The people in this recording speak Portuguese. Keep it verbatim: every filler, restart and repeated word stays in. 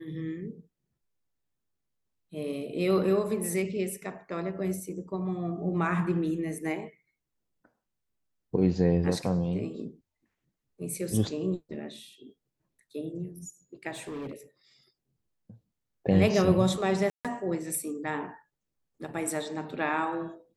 Uhum. É, eu, eu ouvi dizer que esse Capitólio é conhecido como o Mar de Minas, né? Pois é, Acho que exatamente. tem, tem seus Jus- cânions, eu acho, cânions e cachoeiras. É Tem legal, eu sim. gosto mais dessa coisa, assim, da, da paisagem natural.